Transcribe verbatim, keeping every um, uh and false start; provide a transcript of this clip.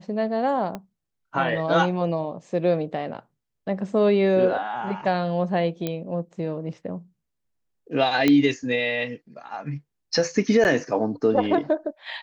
しながら、あはい。うの、編みわ、物をするみたいな。なんかそういうう時わ間を最近持つようにしてます。ー、うわー、いいですね。うわー、めっちゃ素敵じゃないですか、本当に。